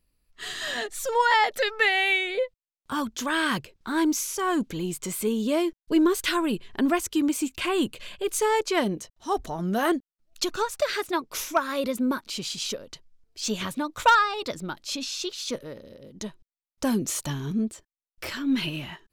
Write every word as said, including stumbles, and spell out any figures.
Swear to me! Oh, Drag, I'm so pleased to see you. We must hurry and rescue Missus Cake. It's urgent. Hop on then. Jocasta has not cried as much as she should. She has not cried as much as she should. Don't stand. Come here.